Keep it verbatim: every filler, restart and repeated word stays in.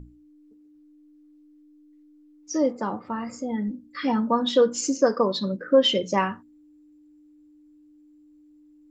最早发现太阳光是由七色构成的科学家。